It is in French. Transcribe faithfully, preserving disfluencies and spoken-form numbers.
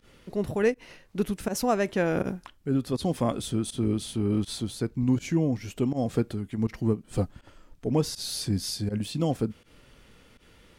contrôler de toute façon avec euh... mais de toute façon enfin ce, ce, ce, ce, cette notion justement en fait que moi je trouve enfin pour moi c'est, c'est hallucinant en fait